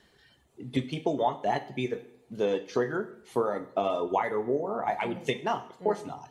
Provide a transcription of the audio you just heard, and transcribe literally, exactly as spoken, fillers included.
Do people want that to be the, the trigger for a, a wider war? I, I would think not. Of course not.